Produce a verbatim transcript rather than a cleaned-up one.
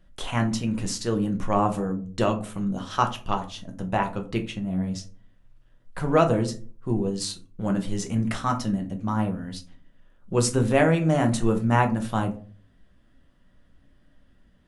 canting Castilian proverb dug from the hotchpotch at the back of dictionaries. Carruthers, who was one of his incontinent admirers, was the very man to have magnified